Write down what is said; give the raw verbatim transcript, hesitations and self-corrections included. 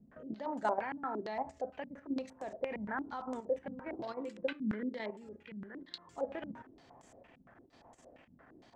एकदम गाढ़ा ना हो जाए तब तक इसको मिक्स करते रहना। आप नोटिस करोगे ऑयल एकदम मिल जाएगी उसके अंदर और फिर